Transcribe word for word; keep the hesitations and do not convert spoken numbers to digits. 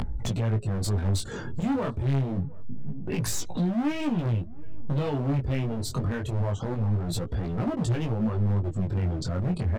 to get a council house, you are paying extremely low repayments compared to what homeowners are paying. I wouldn't tell you what my mortgage repayments are. Make your head